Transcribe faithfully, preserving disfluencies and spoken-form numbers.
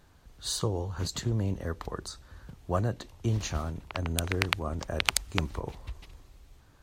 Seoul has two main airports, one at Incheon and another one at Gimpo.